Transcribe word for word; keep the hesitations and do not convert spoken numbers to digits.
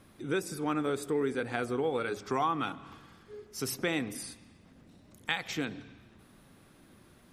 This is one of those stories that has it all. It has drama, suspense, action,